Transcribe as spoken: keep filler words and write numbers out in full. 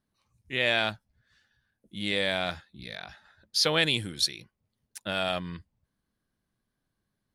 Yeah. Yeah. Yeah. So any whoosie. Um,